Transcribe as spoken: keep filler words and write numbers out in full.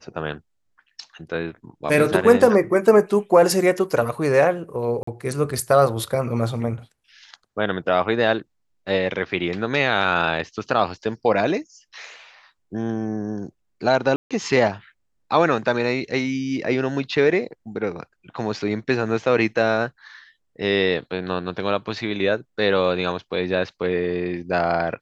Eso también. Entonces, voy a Pero tú pensar en eso. cuéntame, cuéntame tú cuál sería tu trabajo ideal o, o qué es lo que estabas buscando más o menos. Bueno, mi trabajo ideal, eh, refiriéndome a estos trabajos temporales, mm, la verdad, lo que sea. Ah, bueno, también hay, hay, hay uno muy chévere, pero como estoy empezando hasta ahorita, eh, pues no, no tengo la posibilidad, pero digamos, puedes ya después dar